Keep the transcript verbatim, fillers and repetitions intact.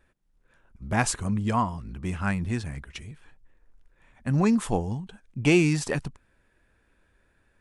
Bascom yawned behind his handkerchief, and Wingfold gazed at the